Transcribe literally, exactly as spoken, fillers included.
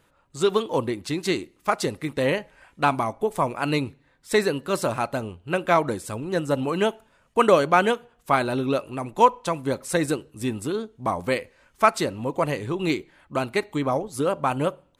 giữ vững ổn định chính trị, phát triển kinh tế, đảm bảo quốc phòng an ninh, xây dựng cơ sở hạ tầng, nâng cao đời sống nhân dân mỗi nước. Quân đội ba nước phải là lực lượng nòng cốt trong việc xây dựng, gìn giữ, bảo vệ, phát triển mối quan hệ hữu nghị, đoàn kết quý báu giữa ba nước.